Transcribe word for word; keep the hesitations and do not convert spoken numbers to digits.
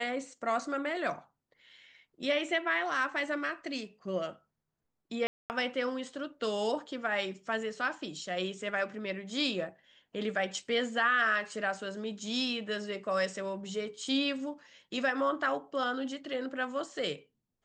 mais próxima, melhor. E aí você vai lá, faz a matrícula. E aí vai ter um instrutor que vai fazer sua ficha. Aí você vai o primeiro dia, ele vai te pesar, tirar suas medidas, ver qual é seu objetivo e vai montar o plano de treino para você.